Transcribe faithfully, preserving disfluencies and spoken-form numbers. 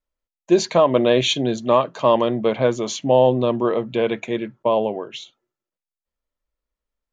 This combination is not common but has a small number of dedicated followers.